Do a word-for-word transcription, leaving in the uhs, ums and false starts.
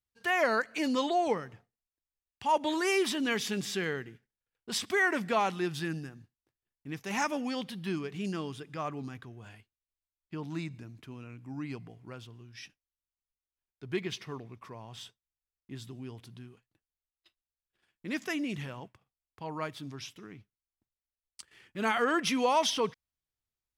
there in the Lord. Paul believes in their sincerity. The Spirit of God lives in them. And if they have a will to do it, he knows that God will make a way. He'll lead them to an agreeable resolution. The biggest hurdle to cross is the will to do it. And if they need help, Paul writes in verse three, and I urge you also,